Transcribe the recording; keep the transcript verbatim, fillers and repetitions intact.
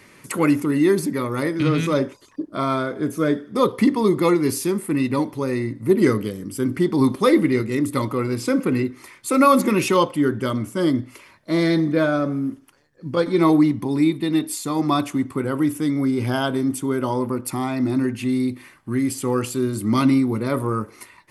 twenty-three years ago, right? So it's Mm-hmm. like, uh, it's like, look, people who go to this symphony don't play video games, and people who play video games don't go to the symphony. So no one's going to show up to your dumb thing. And, um, but you know, we believed in it so much. We put everything we had into it, all of our time, energy, resources, money, whatever.